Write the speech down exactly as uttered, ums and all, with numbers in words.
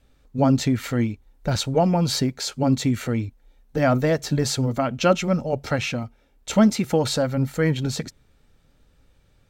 one two three. That's one one six, one two three. They are there to listen without judgment or pressure, twenty-four seven, three hundred sixty.